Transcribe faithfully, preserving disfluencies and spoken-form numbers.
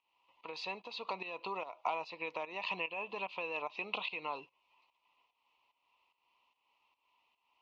Presenta su candidatura a la Secretaría General de la Federación Regional.